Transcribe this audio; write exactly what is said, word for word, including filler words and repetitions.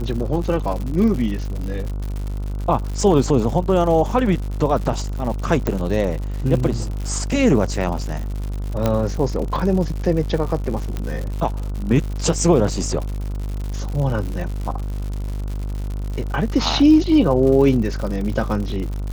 じゃあもう本当なんかムービーですもんね。あ、そうです、そうです。本当にあの、ハリウッドが出し、あの、書いてるので、やっぱりスケールが違いますね。うん、そうですね。お金も絶対めっちゃかかってますもんね。あ、めっちゃすごいらしいですよ。そうなんだ、やっぱ。え、あれって シージー が多いんですかね、見た感じ。